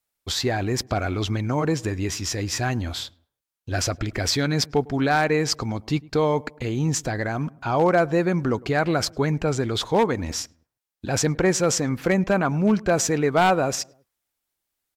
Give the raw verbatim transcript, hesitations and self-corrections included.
sociales para los menores de dieciséis años. Las aplicaciones populares como TikTok e Instagram ahora deben bloquear las cuentas de los jóvenes. Las empresas se enfrentan a multas elevadas